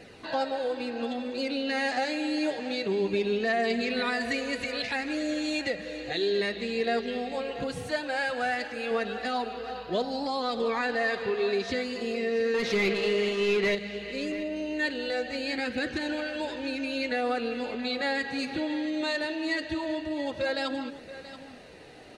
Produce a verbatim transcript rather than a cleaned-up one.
نقموا منهم إلا أن يؤمنوا بالله العزيز الحميد الذي له ملك السماوات والأرض والله على كل شيء شهيد. إن الذين فتنوا المؤمنين والمؤمنات ثم لم يتوبوا فلهم